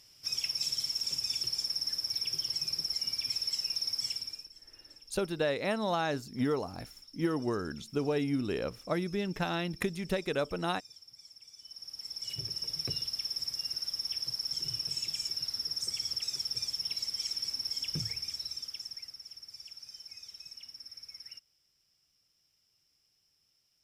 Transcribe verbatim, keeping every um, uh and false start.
So today, analyze your life, your words, the way you live. Are you being kind? Could you take it up a notch?